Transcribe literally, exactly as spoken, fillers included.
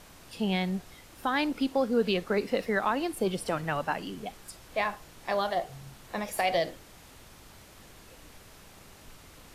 can find people who would be a great fit for your audience. They just don't know about you yet. Yeah, I love it. I'm excited.